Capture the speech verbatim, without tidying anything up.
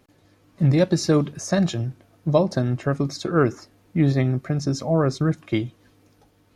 In the episode "Ascension", Vultan travels to Earth, using Princess Aura's rift key.